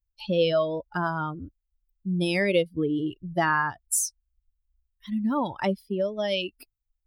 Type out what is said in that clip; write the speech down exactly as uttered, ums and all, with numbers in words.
pale um, narratively that, I don't know, I feel like